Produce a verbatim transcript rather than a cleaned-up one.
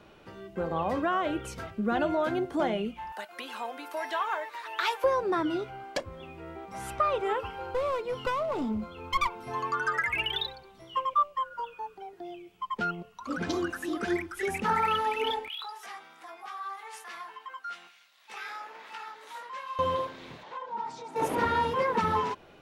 Well, all right. Run along and play, but be home before dark. I will, Mummy. Spider, where are you going? The teensy weensy spider goes up the water spout, down comes the rain and washes the spider out.